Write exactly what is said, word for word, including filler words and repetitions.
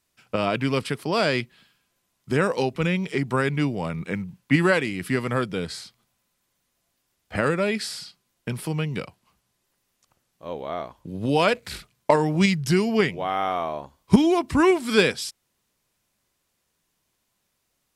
Uh, I do love Chick-fil-A. They're opening a brand new one. And be ready if you haven't heard this. Paradise and Flamingo. Oh, wow. What are we doing? Wow. Who approved this?